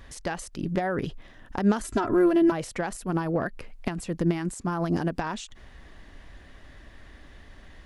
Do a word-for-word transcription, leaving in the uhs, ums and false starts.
"It's dusty, very. I must not ruin a nice dress when I work," answered the man, smiling unabashed.